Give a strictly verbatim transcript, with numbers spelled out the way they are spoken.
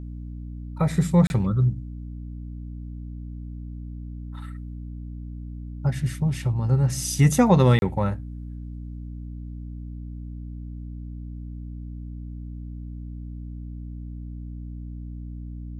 他是说什么的？他是说什么的呢？邪教的吗？有关？